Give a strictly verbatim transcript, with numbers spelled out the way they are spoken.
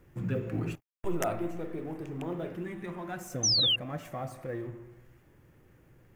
depois. Vamos lá, quem tiver perguntas, manda aqui na interrogação, para ficar mais fácil para eu